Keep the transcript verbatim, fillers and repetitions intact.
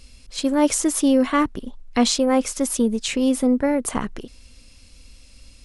She likes to see you happy, as she likes to see the trees and birds happy.